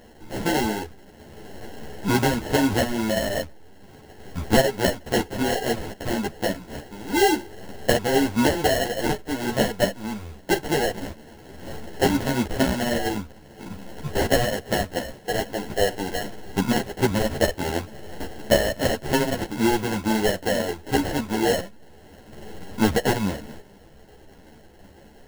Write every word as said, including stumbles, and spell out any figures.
Even Susan, uh, that, that takes me as kind of thing. I've always known that, I think we had that ridiculous Asian kind of, uh, second president, the next to my second, uh, uh, plans that you were going to do that, uh, quesadilla with onion.